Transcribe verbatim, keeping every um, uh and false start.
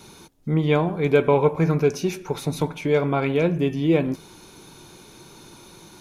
Mian est d'abord représentatif pour son sanctuaire marial dédié à Nit.